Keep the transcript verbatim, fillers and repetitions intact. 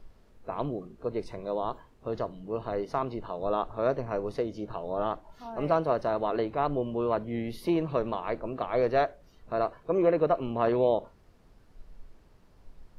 減緩個疫情嘅話，佢就唔會係三字頭噶啦，佢一定係會四字頭噶啦。咁爭在就係話你而家會唔會話預先去買咁解嘅啫，係啦。咁如果你覺得唔係喎，